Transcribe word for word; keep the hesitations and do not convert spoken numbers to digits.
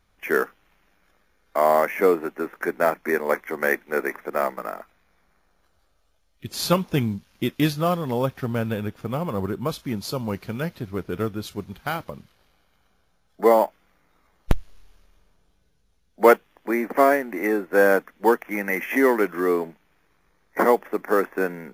Sure. Uh, shows that this could not be an electromagnetic phenomenon. It's something, it is not an electromagnetic phenomenon, but it must be in some way connected with it, or this wouldn't happen. Well, what we find is that working in a shielded room helps the person